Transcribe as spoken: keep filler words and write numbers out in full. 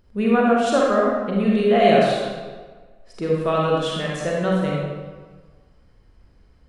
We want our supper, and you delay us." Still Father De Smet said nothing.